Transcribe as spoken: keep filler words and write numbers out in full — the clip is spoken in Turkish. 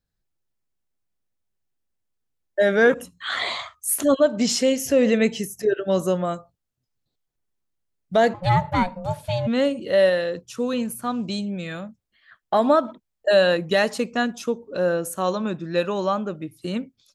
Evet. Sana bir şey söylemek istiyorum o zaman. Bak, Ya bak bu filmi e, çoğu insan bilmiyor. Ama e, gerçekten çok e, sağlam ödülleri olan da bir film.